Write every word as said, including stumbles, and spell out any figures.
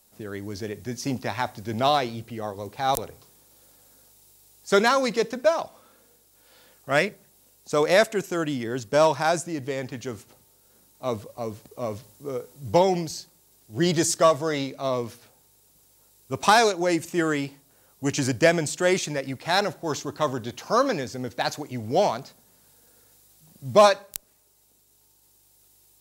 theory was that it did seem to have to deny E P R locality. So now we get to Bell, right? So after thirty years, Bell has the advantage of, of, of, of uh, Bohm's rediscovery of the pilot wave theory, which is a demonstration that you can, of course, recover determinism if that's what you want. But